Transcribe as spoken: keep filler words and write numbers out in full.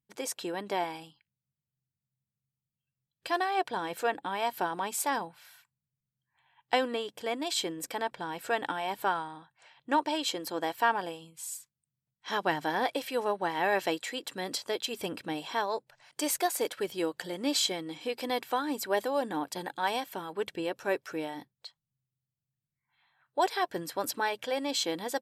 of this Q and A. Can I apply for an I F R myself? Only clinicians can apply for an I F R, not patients or their families. However, if you're aware of a treatment that you think may help, discuss it with your clinician who can advise whether or not an I F R would be appropriate. What happens once my clinician has